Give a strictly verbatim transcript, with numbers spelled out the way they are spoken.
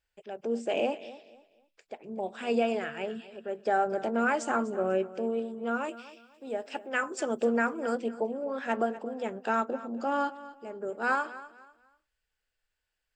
hoặc là tôi sẽ chặn một hai giây lại, hoặc là chờ người ta nói xong rồi tôi nói. Bây giờ khách nóng xong rồi tôi nóng nữa thì cũng hai bên cũng giằng co, cũng không có làm được á.